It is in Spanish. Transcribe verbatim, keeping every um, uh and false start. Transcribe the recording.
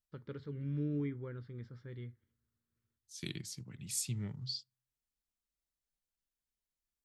Los actores son muy buenos en esa serie. Sí, sí, buenísimos.